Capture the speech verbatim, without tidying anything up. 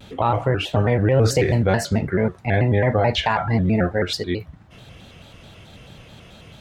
offers from a real estate investment group and nearby Chapman University.